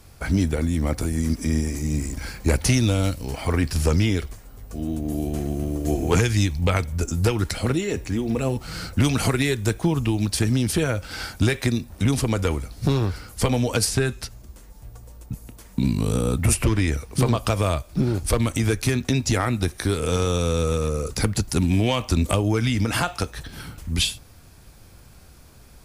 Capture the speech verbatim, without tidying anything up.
حميد علي معناتها يعطينا حريه الضمير، وهذه بعد دولة الحريات. اليوم راهو اليوم الحريات داكورد ومتفاهمين فيها، لكن اليوم فما دولة، فما مؤسسات دستورية، فما قضاء، فما إذا كان أنت عندك تحب مواطن أو ولي من حقك باش